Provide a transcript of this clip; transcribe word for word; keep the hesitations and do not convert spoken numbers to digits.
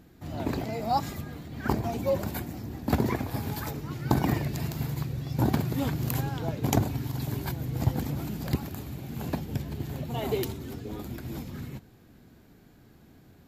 Friday.